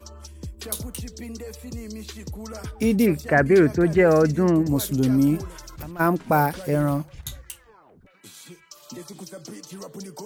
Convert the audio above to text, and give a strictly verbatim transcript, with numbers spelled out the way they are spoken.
Eid Kabir tó jẹ́ ọdún Mùsùlùmí a máa ń pa ẹran.